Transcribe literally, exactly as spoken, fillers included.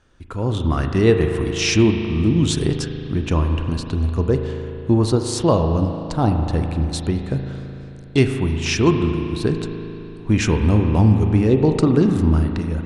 "Because, my dear, if we should lose it," rejoined Mister Nickleby, who was a slow and time-taking speaker, "if we should lose it, we shall no longer be able to live, my dear."